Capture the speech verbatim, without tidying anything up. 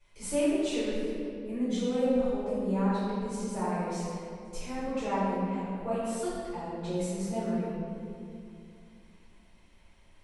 To say the truth, in the joy of beholding the object of his desires, the terrible dragon had quite slipped out of Jason's memory.